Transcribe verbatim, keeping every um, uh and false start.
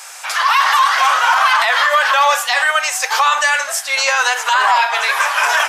Everyone knows, everyone needs to calm down in the studio. That's not happening.